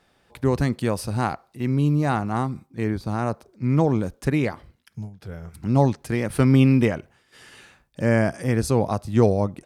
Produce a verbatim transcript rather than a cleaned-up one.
Då tänker jag så här. I min hjärna är det så här att noll tre noll tre för min del eh, är det så att jag